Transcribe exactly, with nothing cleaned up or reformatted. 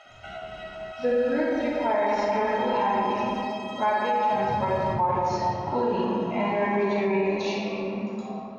The group requires careful handling, rapid transport of parts, cooling, and refrigeration.